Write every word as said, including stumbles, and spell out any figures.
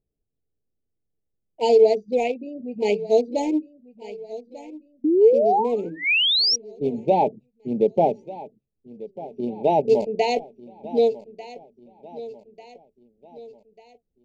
I was driving with my husband in this moment. In that, in the past, in the past, in that, in that, no,